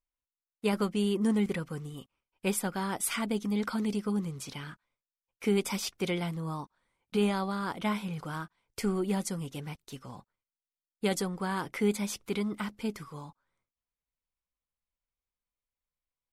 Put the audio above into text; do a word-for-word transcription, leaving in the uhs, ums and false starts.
야곱이 눈을 들어보니 에서가 사백인을 거느리고 오는지라 그 자식들을 나누어 레아와 라헬과 두 여종에게 맡기고 여종과 그 자식들은 앞에 두고